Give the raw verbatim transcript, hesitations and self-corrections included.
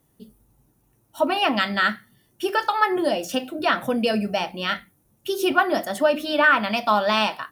เพราะไม่อย่างนั้นนะพี่ก็ต้องมาเหนื่อยเช็คทุกอย่างคนเดียวอยู่แบบเนี้ยพี่คิดว่าเหนือจะช่วยพี่ได้นะในตอนแรกอะ